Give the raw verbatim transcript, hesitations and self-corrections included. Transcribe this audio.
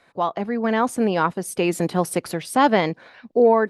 while everyone else in the office stays until six or seven, or